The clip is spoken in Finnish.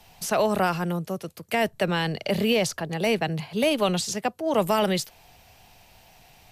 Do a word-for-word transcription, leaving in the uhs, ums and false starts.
Ohraahan on totuttu käyttämään rieskan ja leivän leivonnassa sekä puuron valmistuksessa.